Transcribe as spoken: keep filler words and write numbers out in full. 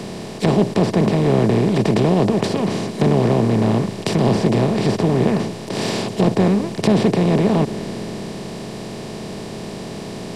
Jag hoppas den kan göra dig lite glad också med några av mina knasiga historier. Och att den kanske kan ge dig